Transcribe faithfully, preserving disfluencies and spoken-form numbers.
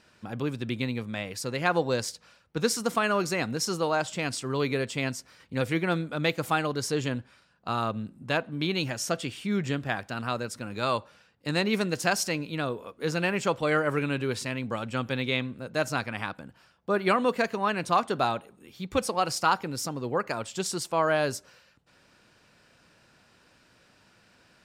I believe at the beginning of May. So they have a list, but this is the final exam. This is the last chance to really get a chance. You know, if you're going to make a final decision, um, that meeting has such a huge impact on how that's going to go. And then even the testing, you know, is an N H L player ever going to do a standing broad jump in a game? That's not going to happen. But Jarmo Kekalainen talked about, he puts a lot of stock into some of the workouts, just as far as